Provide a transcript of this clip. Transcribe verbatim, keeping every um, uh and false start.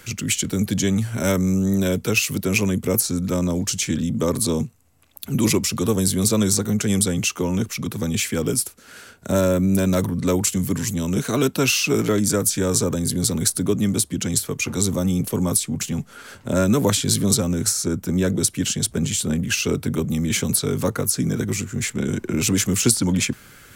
Rzeczywiście ten tydzień też wytężonej pracy dla nauczycieli, bardzo dużo przygotowań związanych z zakończeniem zajęć szkolnych, przygotowanie świadectw, nagród dla uczniów wyróżnionych, ale też realizacja zadań związanych z Tygodniem Bezpieczeństwa, przekazywanie informacji uczniom, no właśnie związanych z tym, jak bezpiecznie spędzić te najbliższe tygodnie, miesiące wakacyjne, tak żebyśmy, żebyśmy wszyscy mogli się